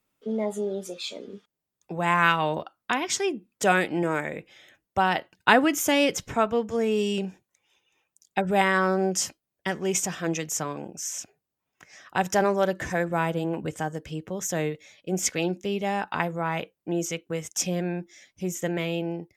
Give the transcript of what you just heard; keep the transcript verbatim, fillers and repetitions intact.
as a musician? Wow. I actually don't know, but I would say it's probably around at least one hundred songs. I've done a lot of co-writing with other people. So in Screenfeeder, I write music with Tim, who's the main